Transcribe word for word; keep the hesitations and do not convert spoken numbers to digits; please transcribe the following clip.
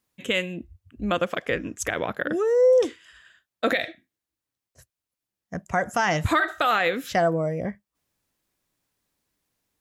Anakin motherfucking Skywalker. Woo! Okay. Part five. Part five. Shadow Warrior.